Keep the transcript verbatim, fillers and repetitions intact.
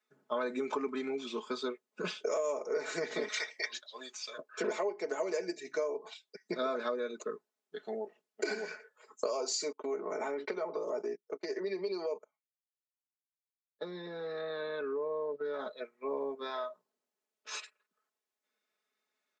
عمل الجيم كله بري موفز وخسر. اه عبيط صح. كان بيحاول كان بيحاول يقلد هيكاو. اه بيحاول يقلد هيكاو. اه سو كول. هنتكلم عن ده بعدين. اوكي مين مين الرابع؟ الرابع الرابع